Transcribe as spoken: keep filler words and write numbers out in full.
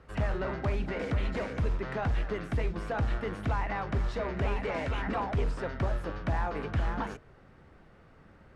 Hella wave it, yo, flip the cup, then say what's up, then slide out with your lady. No ifs or buts about it. My